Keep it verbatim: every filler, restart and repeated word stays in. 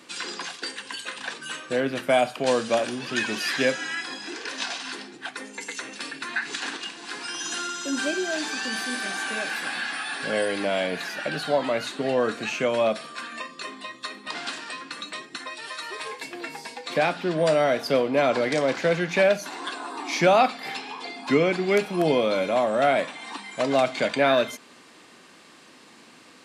There's a fast forward button so you can skip. In videos you can see the score. Very nice. I just want my score to show up. Chapter one. Alright, so now do I get my treasure chest? Chuck, good with wood. Alright. Unlock Chuck. Now let's